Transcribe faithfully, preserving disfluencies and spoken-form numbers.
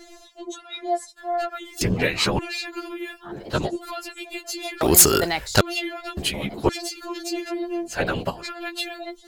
竟忍受的梦，如此他局才能保证。